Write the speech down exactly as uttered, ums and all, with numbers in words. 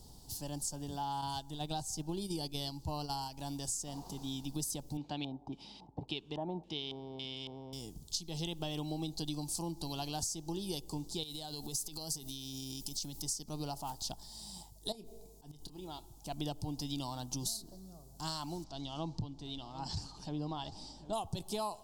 a differenza della, della classe politica, che è un po' la grande assente di, di questi appuntamenti, perché veramente ci piacerebbe avere un momento di confronto con la classe politica e con chi ha ideato queste cose, di, che ci mettesse proprio la faccia. Lei ha detto prima che abita a Ponte di Nona, giusto? Montagnola. Ah, Montagnola, non Ponte di Nona, ho capito male. No, perché ho,